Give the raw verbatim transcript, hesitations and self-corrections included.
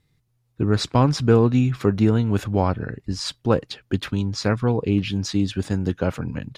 The responsibility for dealing with water is split between several agencies within the government.